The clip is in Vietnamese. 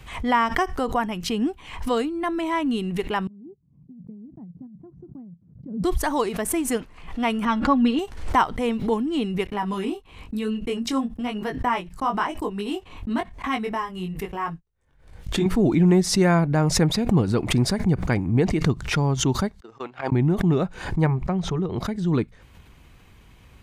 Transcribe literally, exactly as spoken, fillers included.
là các cơ quan hành chính với năm mươi hai nghìn việc làm mới, y tế và chăm sóc sức khỏe, trợ giúp xã hội và xây dựng. Ngành hàng không Mỹ tạo thêm bốn nghìn việc làm mới, nhưng tính chung ngành vận tải kho bãi của Mỹ mất hai mươi ba nghìn việc làm. Chính phủ Indonesia đang xem xét mở rộng chính sách nhập cảnh miễn thị thực cho du khách từ hơn hai mươi nước nữa nhằm tăng số lượng khách du lịch.